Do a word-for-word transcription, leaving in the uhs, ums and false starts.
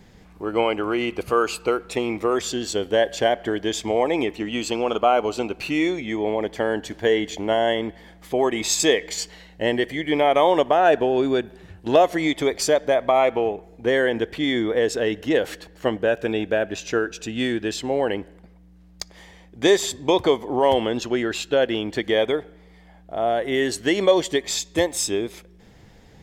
We're going to read the first thirteen verses of that chapter this morning. If you're using one of the Bibles in the pew, you will want to turn to page nine forty-six. And if you do not own a Bible, we would love for you to accept that Bible there in the pew as a gift from Bethany Baptist Church to you this morning. This book of Romans we are studying together uh, is the most extensive